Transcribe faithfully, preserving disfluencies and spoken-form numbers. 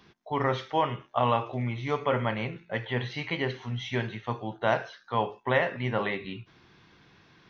Correspon a la Comissió Permanent exercir aquelles funcions i facultats que el Ple li delegui.